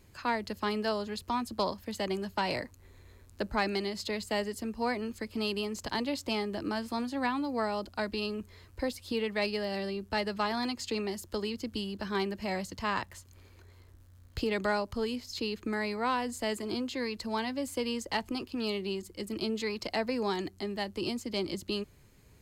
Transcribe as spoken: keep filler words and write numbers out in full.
hard to find those responsible for setting the fire. The Prime Minister says it's important for Canadians to understand that Muslims around the world are being persecuted regularly by the violent extremists believed to be behind the Paris attacks. Peterborough Police Chief Murray Rod says an injury to one of his city's ethnic communities is an injury to everyone and that the incident is being